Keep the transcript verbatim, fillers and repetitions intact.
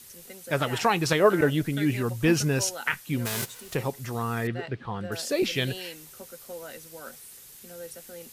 Like As I was trying to say earlier, you can use your business acumen you know, to help drive the conversation. The, the name Coca-Cola is worth. You know, there's definitely